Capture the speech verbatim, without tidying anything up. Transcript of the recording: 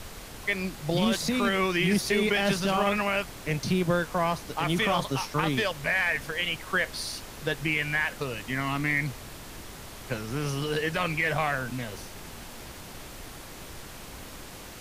fucking blood see, crew these two bitches is running with. And T-Bird cross the, and I you feel, cross the street. I feel bad for any Crips that be in that hood. You know what I mean? Because this is, it doesn't get harder than this.